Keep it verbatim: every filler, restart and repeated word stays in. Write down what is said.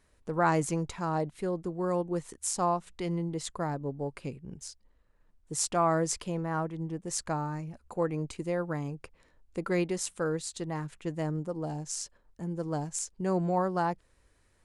The rising tide filled the world with its soft and indescribable cadence. The stars came out into the sky, according to their rank, the greatest first, and after them the less, and the less no more lacked.